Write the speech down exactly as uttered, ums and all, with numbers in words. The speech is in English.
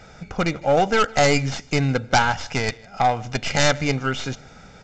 putting all their eggs in the basket of the champion versus